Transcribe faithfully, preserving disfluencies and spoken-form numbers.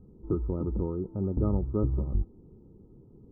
Research Laboratory, and McDonald's Restaurant.